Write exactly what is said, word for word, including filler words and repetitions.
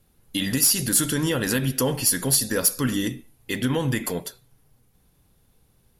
Il décide de soutenir les habitants qui se considèrent spoliés et demande des comptes.